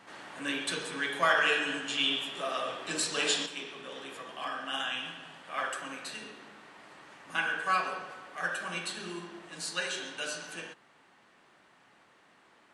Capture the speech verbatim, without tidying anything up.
And they took the required energy uh, insulation capability from R nine to R twenty-two. Minor problem, R twenty-two insulation doesn't fit